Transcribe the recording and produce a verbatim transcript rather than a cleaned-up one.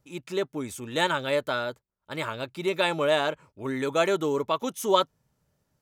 इतले पयसुल्ल्यान हांगां येतात, आनी हांगां कितें काय म्हळ्यार व्हडल्यो गाडयो दवरपाकूच सुवात